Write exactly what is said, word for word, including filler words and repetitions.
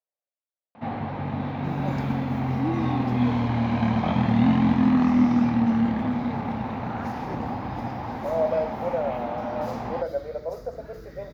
اه لا الجونة الجونة جميلة. طب انت سافرت فين؟